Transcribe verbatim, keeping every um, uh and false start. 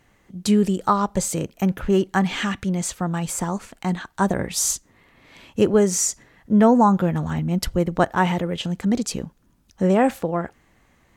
do the opposite and create unhappiness for myself and others. It was no longer in alignment with what I had originally committed to. Therefore,